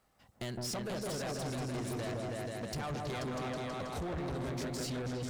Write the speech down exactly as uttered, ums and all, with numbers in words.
And something that stood out to me is that Metallica, according to the metrics here,